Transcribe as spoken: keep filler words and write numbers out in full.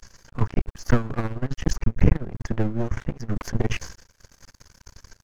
Okay, so uh, let's just compare it to the real Facebook. So there's